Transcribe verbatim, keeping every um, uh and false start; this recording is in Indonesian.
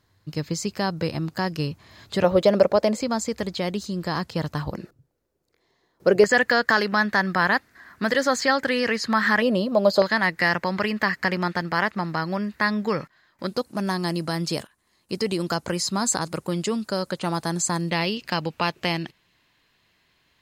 Geofisika B M K G, curah hujan berpotensi masih terjadi hingga akhir tahun. Bergeser ke Kalimantan Barat, Menteri Sosial Tri Risma hari ini mengusulkan agar pemerintah Kalimantan Barat membangun tanggul untuk menangani banjir. Itu diungkap Risma saat berkunjung ke Kecamatan Sandai, Kabupaten